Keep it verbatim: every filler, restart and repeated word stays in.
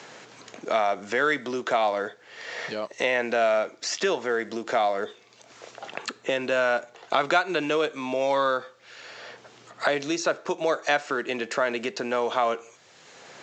uh, very blue collar, yeah, and uh, still very blue collar. And uh, I've gotten to know it more. I, at least I've put more effort into trying to get to know how it